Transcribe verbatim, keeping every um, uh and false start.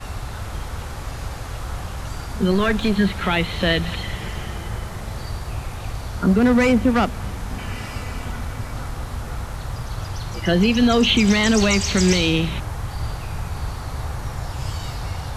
The Lord Jesus Christ said, I'm going to raise her up. Because even though she ran away from me,